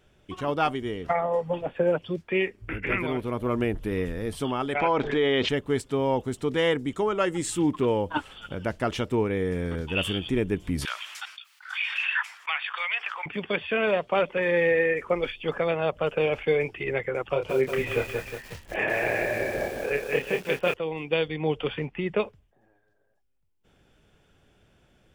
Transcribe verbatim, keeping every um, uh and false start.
Ciao Davide. Ciao, buonasera a tutti. Benvenuto naturalmente. Insomma, alle Grazie. porte c'è questo, questo derby. Come lo hai vissuto eh, da calciatore della Fiorentina e del Pisa? Ma sicuramente con più pressione da parte quando si giocava nella parte della Fiorentina che da parte del Pisa. Eh, è sempre stato un derby molto sentito.